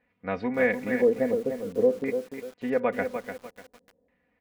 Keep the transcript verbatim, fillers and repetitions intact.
Να δούμε λίγο, είχαμε χθες την πρώτη και για μπακά.